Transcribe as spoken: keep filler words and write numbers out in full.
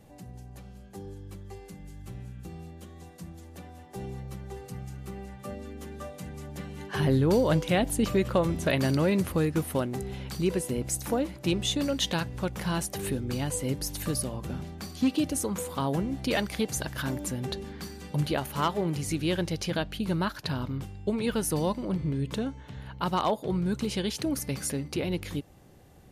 Hallo und herzlich willkommen zu einer neuen Folge von Lebe selbstvoll, dem Schön und Stark Podcast für mehr Selbstfürsorge. Hier geht es um Frauen, die an Krebs erkrankt sind, um die Erfahrungen, die sie während der Therapie gemacht haben, um ihre Sorgen und Nöte, aber auch um mögliche Richtungswechsel, die eine Krebs